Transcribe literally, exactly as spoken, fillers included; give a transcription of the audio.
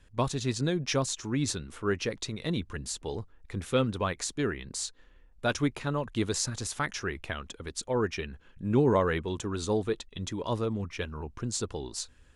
but it is no just reason for rejecting any principle, confirmed by experience, that we cannot give a satisfactory account of its origin, nor are able to resolve it into other more general principles.